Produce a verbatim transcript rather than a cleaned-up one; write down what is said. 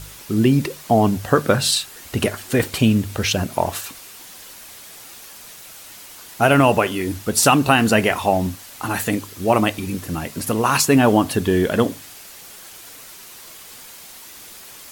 Lead on Purpose to get fifteen percent off. I don't know about you, but sometimes I get home and I think, what am I eating tonight? It's the last thing I want to do. I don't